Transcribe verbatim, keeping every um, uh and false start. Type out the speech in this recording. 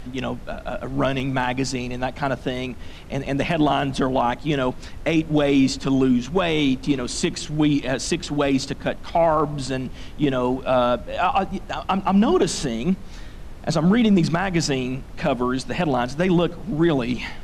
you know, a, a running magazine and that kind of thing. And, and the headlines are like, you know, eight ways to lose weight, you know, six we uh, six ways to cut carbs. And, you know, uh, I, I'm, I'm noticing as I'm reading these magazine covers, the headlines, they look really